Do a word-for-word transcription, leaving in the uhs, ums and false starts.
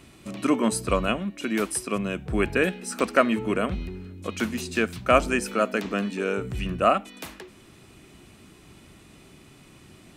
w drugą stronę, czyli od strony płyty, schodkami w górę. Oczywiście w każdej z klatek będzie winda.